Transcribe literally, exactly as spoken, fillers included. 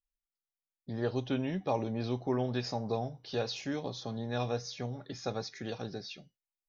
Il est retenu par le mésocolon descendant qui assure son innervation et sa vascularisation.